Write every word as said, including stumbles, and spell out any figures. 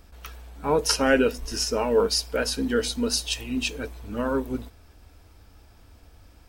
Outside of these hours, passengers must change at Norwood